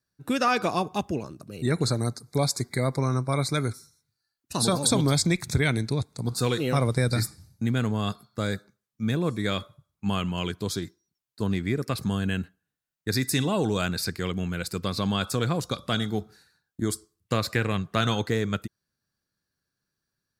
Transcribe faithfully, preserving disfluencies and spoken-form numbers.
Kyllä tämä aika apulanta meidän. Joku sanoi, että Plastikki on Apulannan paras levy. Se on, se on myös Nick Trianin tuottama. Mutta se oli harva tietää. Siis nimenomaan, tai melodia maailma oli tosi Toni Virtasmainen. Ja sitten siinä lauluäänessäkin oli mun mielestä jotain samaa, että se oli hauska, tai niinku just taas kerran, tai no okei, mä tiedän.